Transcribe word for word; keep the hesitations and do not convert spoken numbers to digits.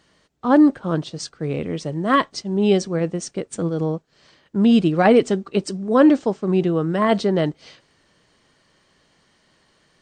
unconscious creators. And that, to me, is where this gets a little meaty, right? It's a, it's wonderful for me to imagine and